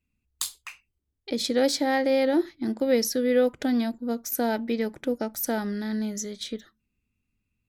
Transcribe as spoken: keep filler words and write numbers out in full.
Ekiro kya leero enkuba esuubirwa okutonnya okuva ku ssaawa bbiri okutuuka ku ssaawa munaana ez'ekiro.